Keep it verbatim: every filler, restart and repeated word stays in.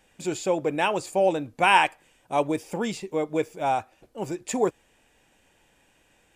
or so, but now it's fallen back uh, with three, uh, with uh, two or